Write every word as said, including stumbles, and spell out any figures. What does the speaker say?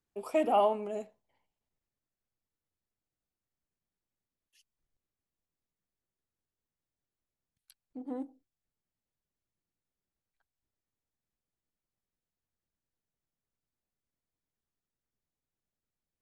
Mujer a hombre. Ujú.